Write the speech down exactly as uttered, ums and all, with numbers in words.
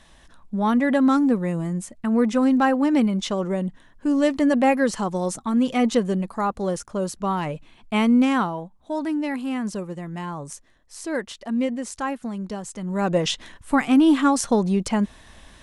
wandered among the ruins, and were joined by women and children who lived in the beggars' hovels on the edge of the necropolis close by, and now, holding their hands over their mouths, searched amid the stifling dust and rubbish for any household utensil.